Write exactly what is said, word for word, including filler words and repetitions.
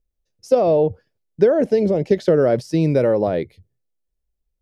So there are things on Kickstarter I've seen that are like